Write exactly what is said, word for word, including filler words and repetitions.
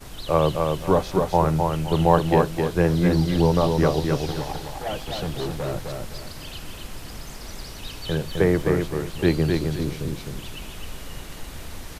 uh, uh, thrust upon on the market, market then you, then you will not be able to survive. It's simple as that. And it favors big institutions.